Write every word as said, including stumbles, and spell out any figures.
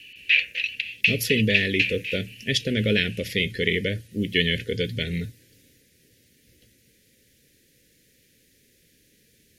Napfénybe állította, este meg a lámpa fénykörébe, úgy gyönyörködött benne.